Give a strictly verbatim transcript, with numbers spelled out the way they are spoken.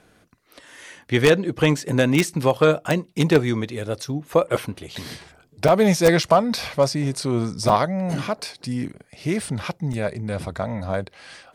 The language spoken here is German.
Wir werden übrigens in der nächsten Woche ein Interview mit ihr dazu veröffentlichen. Da bin ich sehr gespannt, was sie hier zu sagen hat. Die Häfen hatten ja in der Vergangenheit